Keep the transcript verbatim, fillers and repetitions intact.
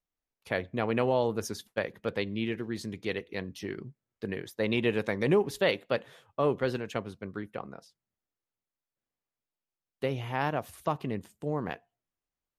Okay, now we know all of this is fake, but they needed a reason to get it into the news. They needed a thing. They knew it was fake, but, oh, President Trump has been briefed on this. They had a fucking informant